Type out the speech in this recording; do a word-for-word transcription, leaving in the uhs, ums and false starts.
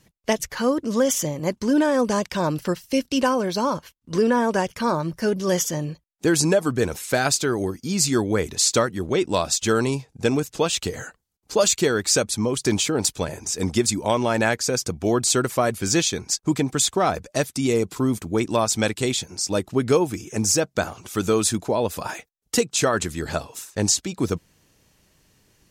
That's code LISTEN at Blue Nile dot com for fifty dollars off. Blue Nile dot com, code LISTEN. There's never been a faster or easier way to start your weight loss journey than with PlushCare. PlushCare accepts most insurance plans and gives you online access to board-certified physicians who can prescribe F D A-approved weight loss medications like Wegovy and Zepbound for those who qualify. Take charge of your health and speak with a